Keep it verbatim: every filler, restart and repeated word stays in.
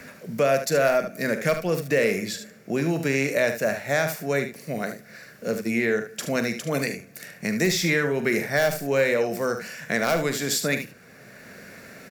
But uh, in a couple of days, we will be at the halfway point of the year twenty twenty. And this year will be halfway over. And I was just thinking,